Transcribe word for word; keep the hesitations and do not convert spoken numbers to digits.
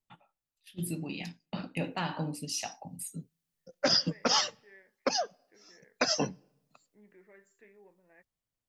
数字不一样，有大公司、小公司。对，但是就是你比如说，对于我们来，